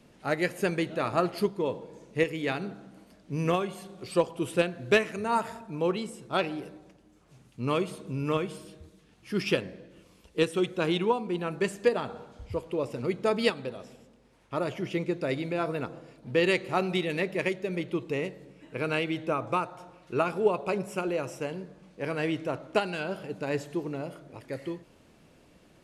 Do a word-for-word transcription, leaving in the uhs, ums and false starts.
Agertzen baita Haltsuko herrian, noiz sortu zen Bernard Maurice Harriet. Noiz, noiz, xuxen. Ez oita hiruan, behinan bezperan sortua zen, oita bian beraz. Hara xuxenketa egin behar dena. Berek handirenek erraiten behitute, eran nahi bat lagua paintzalea zen, eran nahi Tanner eta ez Turner, barkatu,